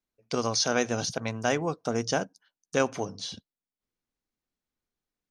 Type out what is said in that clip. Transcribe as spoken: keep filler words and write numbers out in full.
Director del Servei d'Abastament d'Aigua actualitzat: deu punts.